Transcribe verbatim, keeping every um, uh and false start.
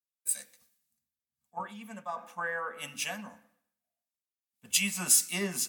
or even about prayer in general. But Jesus is